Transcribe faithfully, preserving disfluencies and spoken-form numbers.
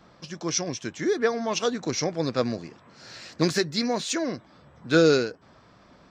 du cochon, je te tue, eh bien on mangera du cochon pour ne pas mourir. Donc cette dimension de